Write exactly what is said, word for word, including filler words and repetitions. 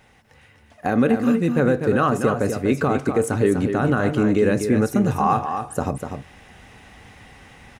ඇමරිකාවේ පැවැත්වෙන ආසියා පැසිෆික් ආර්ථික සහයෝගිතා නායකින්ගේ රැස්වීම සඳහා සහ